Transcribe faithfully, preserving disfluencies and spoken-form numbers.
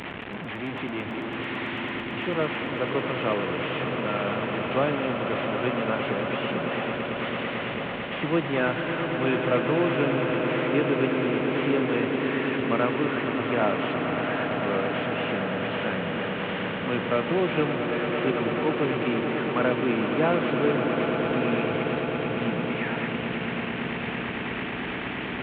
зрители. Еще раз добро пожаловать на виртуальное богослужение нашей общины. Сегодня мы продолжим исследование темы моровых яшм в Священном Писании. Мы продолжим цикл проповедей «Моровые язвы» и